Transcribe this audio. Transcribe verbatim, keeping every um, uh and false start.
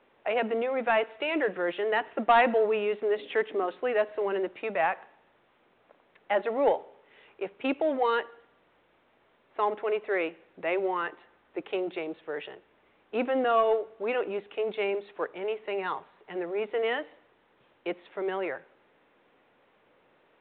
I have the New Revised Standard Version. That's the Bible we use in this church mostly. That's the one in the pew back. As a rule, if people want Psalm twenty-three, they want the King James Version, even though we don't use King James for anything else. And the reason is, it's familiar.